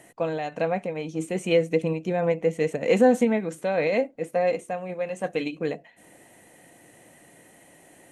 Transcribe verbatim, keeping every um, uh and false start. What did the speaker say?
con la trama que me dijiste, sí es, definitivamente es esa. Esa sí me gustó, ¿eh? Está, está muy buena esa película.